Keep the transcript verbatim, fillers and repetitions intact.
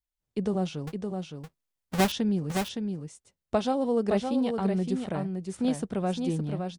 И доложил, и доложил. Ваша милость, ваша милость. Пожаловала графиня, Пожаловала Анна, графиня Дюфре. Анна Дюфре. С ней сопровождение. С ней сопровождение.